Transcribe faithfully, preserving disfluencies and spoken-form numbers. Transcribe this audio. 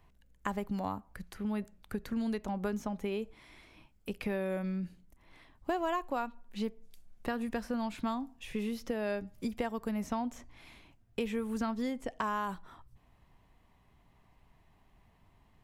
avec moi, que tout le monde, que tout le monde est en bonne santé et que ouais voilà quoi, j'ai perdu personne en chemin, je suis juste euh, hyper reconnaissante et je vous invite à